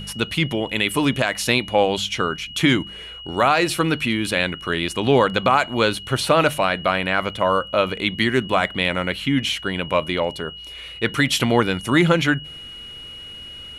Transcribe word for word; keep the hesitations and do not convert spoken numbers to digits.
the people in a fully packed Saint Paul's church to rise from the pews and praise the Lord. The bot was personified by an avatar of a bearded black man on a huge screen above the altar. It preached to more than three hundred